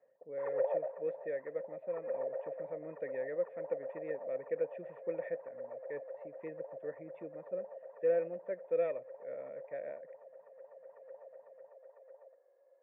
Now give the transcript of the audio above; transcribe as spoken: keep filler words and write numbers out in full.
وتشوف بوست يعجبك مثلا او تشوف مثلا منتج يعجبك، فانت بتبتدي بعد كده تشوفه في كل حته. يعني بعد كده تسيب فيسبوك وتروح يوتيوب مثلا، تلاقي المنتج طلع لك آه